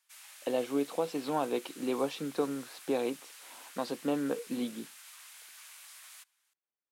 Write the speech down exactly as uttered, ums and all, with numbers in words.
Elle a joué trois saisons avec les Washington Spirit dans cette même ligue.